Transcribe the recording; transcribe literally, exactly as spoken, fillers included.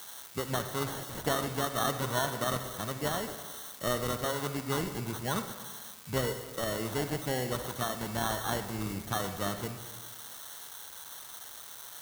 But my first scouting job that I've been wrong about a ton of guys uh, that I thought were going to be great and just weren't. But uh, it was A J Cole, Lester Cotton, and now I D Kyron Johnson.